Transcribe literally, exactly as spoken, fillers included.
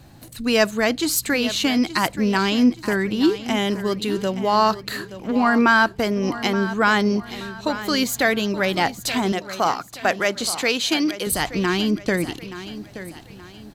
We have registration, we have registration at nine thirty, and we'll do the walk, we'll do the walk warm up, and, warm and up run, and hopefully run, starting hopefully right at starting ten o'clock. Right at but registration, registration is at nine thirty.